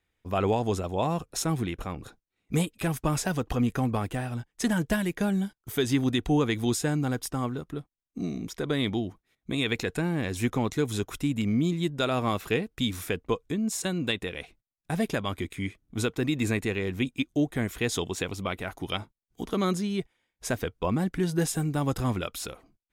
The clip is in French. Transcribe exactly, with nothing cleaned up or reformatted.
valoir vos avoirs sans vous les prendre. Mais quand vous pensez à votre premier compte bancaire, tu sais, dans le temps à l'école, là, vous faisiez vos dépôts avec vos scènes dans la petite enveloppe. Là. Hum, c'était bien beau. Mais avec le temps, ce vieux compte-là vous a coûté des milliers de dollars en frais, puis vous ne faites pas une scène d'intérêt. Avec la Banque Q, vous obtenez des intérêts élevés et aucun frais sur vos services bancaires courants. Autrement dit, ça fait pas mal plus de scènes dans votre enveloppe, ça.